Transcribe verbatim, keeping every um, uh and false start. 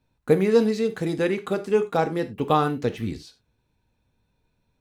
قمیضن ہٕنٛزِ خریدٲری خٲطرٕ کر مےٚ دُکان تجویز۔